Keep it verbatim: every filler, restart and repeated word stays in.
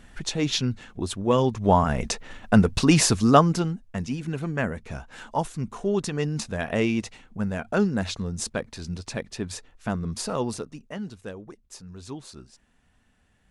Reputation was worldwide, and the police of London and even of America often called him in to their aid when their own national inspectors and detectives found themselves at the end of their wits and resources.